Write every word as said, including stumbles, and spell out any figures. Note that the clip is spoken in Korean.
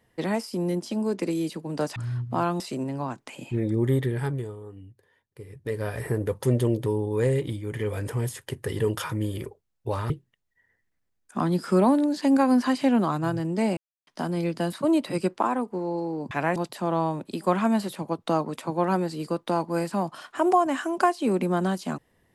를 할 수 있는 친구들이 조금 더 잘 음. 말할 수 있는 것 같아. 네, 요리를 하면 이렇게 내가 한 몇 분 정도에 이 요리를 완성할 수 있겠다 이런 감이 와. 아니, 그런 생각은 사실은 안 음. 하는데 나는 일단 손이 되게 빠르고 잘할 것처럼 이걸 하면서 저것도 하고 저걸 하면서 이것도 하고 해서 한 번에 한 가지 요리만 하지 않고